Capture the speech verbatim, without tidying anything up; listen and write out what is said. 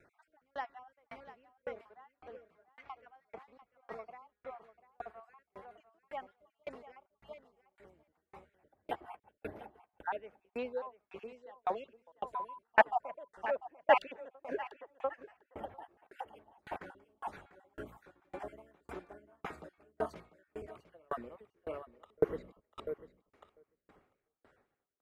la acaba de decir, perdurar, perdurar, acaba de decir, prorrogar, prorrogar, prorrogar, emigrar, emigrar. Ha decidido, decidido, acabar, acabar.